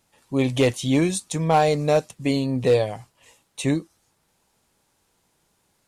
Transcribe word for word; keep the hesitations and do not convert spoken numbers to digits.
We'll get used to my not being there, too.